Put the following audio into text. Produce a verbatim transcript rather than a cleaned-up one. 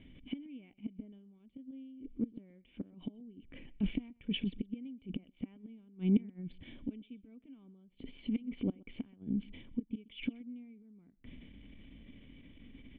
Henriette had been unwontedly reserved for a whole week, a fact which was beginning to get sadly on my nerves when she broke an almost sphinx-like silence with the extraordinary remark,